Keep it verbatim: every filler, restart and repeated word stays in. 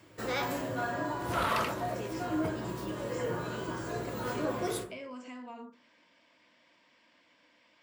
哎，我才玩。